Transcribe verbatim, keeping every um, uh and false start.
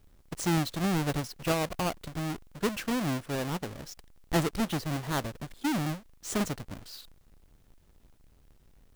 It seems to me that his job ought to be good training for a novelist, as it teaches him a habit of human sensitiveness.